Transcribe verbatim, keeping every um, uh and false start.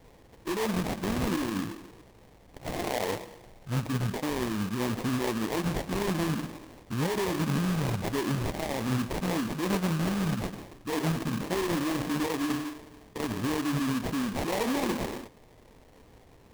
Era understanding. Ah, you can be kind, nineteen ninety. Understanding not every need that is hard in the place. Not every need that we can play one another as brothers and sisters. I know it.